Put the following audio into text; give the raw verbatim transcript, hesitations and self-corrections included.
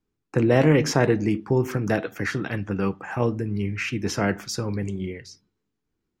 The letter excitedly pulled from that official envelope held the news she desired for so many years.